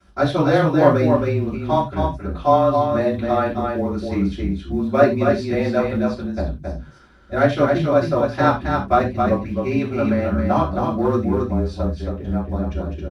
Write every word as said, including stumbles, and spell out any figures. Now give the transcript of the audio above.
I shall therefore be confident in the cause of mankind before the seas, who invite me to stand up in his defense. And I shall think myself happy if I can but behave in a manner not unworthy of my subject and of my judge.